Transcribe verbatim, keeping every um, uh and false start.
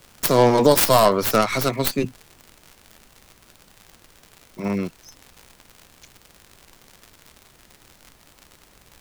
هو الموضوع صعب بس حسن حسني. مم.